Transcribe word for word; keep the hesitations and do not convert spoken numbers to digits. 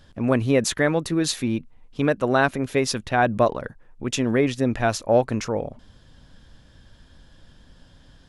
And when he had scrambled to his feet, he met the laughing face of Tad Butler, which enraged him past all control.